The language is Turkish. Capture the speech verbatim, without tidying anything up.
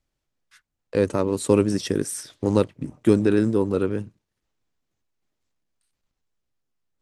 Evet abi sonra biz içeriz. Onlar gönderelim de onlara bir.